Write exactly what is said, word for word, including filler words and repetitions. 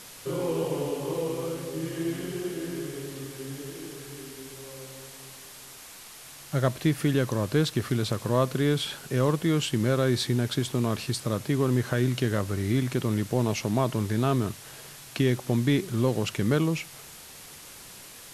Αγαπητοί φίλοι ακροατές και φίλες ακροάτριες, εόρτιος ημέρα η σύναξης των αρχιστρατήγων Μιχαήλ και Γαβριήλ και των λοιπών ασωμάτων δυνάμεων και η εκπομπή «Λόγος και μέλος»